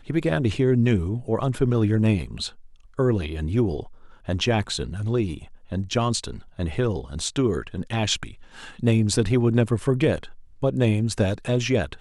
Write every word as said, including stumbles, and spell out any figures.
he began to hear new or unfamiliar names, Early and Ewell, and Jackson and Lee, and Johnston and Hill and Stewart and Ashby, names that he would never forget, but names that, as yet,